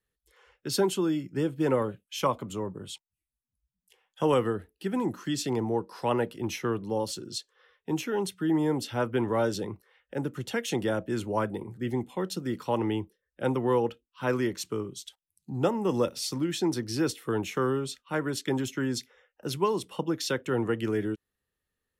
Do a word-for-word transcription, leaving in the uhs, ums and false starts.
Essentially, they have been our shock absorbers. However, given increasing and more chronic insured losses, insurance premiums have been rising, and the protection gap is widening, leaving parts of the economy and the world highly exposed. Nonetheless, solutions exist for insurers, high-risk industries, as well as public sector and regulators